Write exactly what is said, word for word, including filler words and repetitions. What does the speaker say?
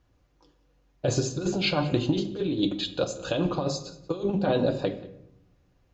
Es ist wissenschaftlich nicht belegt, dass Trennkost irgendeinen Effekt